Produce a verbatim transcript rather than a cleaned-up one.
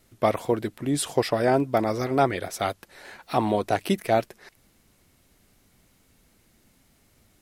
برخورد پلیس خوشایند به نظر نمی رسد، اما تاکید کرد